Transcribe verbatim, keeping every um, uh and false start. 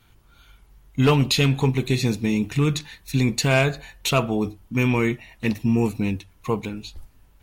Long-term complications may include feeling tired, trouble with memory, and movement problems.